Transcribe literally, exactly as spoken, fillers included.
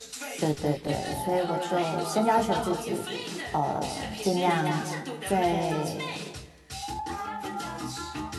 对对对，所以我就先要求自己，呃，尽量在